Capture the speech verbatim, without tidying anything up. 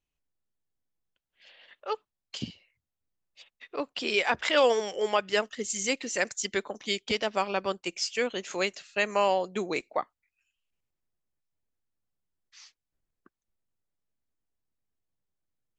Ok. Ok. Après, on, on m'a bien précisé que c'est un petit peu compliqué d'avoir la bonne texture. Il faut être vraiment doué, quoi.